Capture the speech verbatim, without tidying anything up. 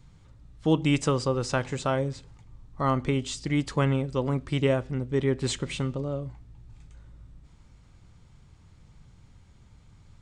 Full details of this exercise are on page three twenty of the linked P D F in the video description below.